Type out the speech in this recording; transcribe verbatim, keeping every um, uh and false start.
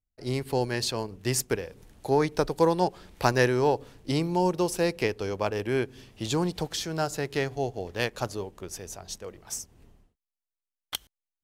インフォメーションディスプレイ、こういったところのパネルをインモールド成形と呼ばれる非常に特殊な成形方法で数多く生産しております。